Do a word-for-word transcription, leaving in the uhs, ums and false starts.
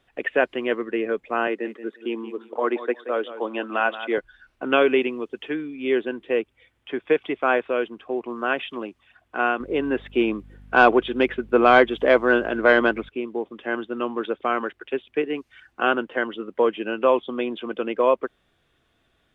accepting everybody who applied into the scheme, with forty-six thousand going in last year, and now leading with the two years intake to fifty-five thousand total nationally um, in the scheme, uh, which makes it the largest ever environmental scheme, both in terms of the numbers of farmers participating and in terms of the budget. And it also means from a Donegal